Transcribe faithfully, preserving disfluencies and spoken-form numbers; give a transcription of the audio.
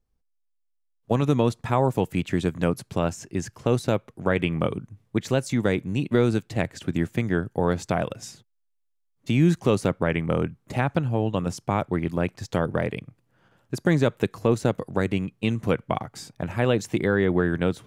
One of the most powerful features of Notes Plus is close-up writing mode, which lets you write neat rows of text with your finger or a stylus. To use close-up writing mode, tap and hold on the spot where you'd like to start writing. This brings up the close-up writing input box and highlights the area where your notes